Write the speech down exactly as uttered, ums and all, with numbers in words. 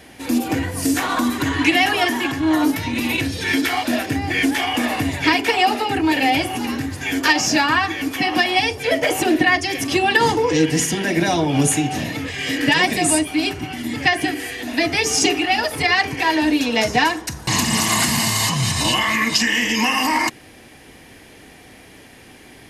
Greu este cu... Hai că eu vă urmăresc. Așa, pe băieți, unde sunt? Trageți chiulul? E destul de greu, am obosit. Da, ați obosit? Ca să vedeți ce greu se ard caloriile, da?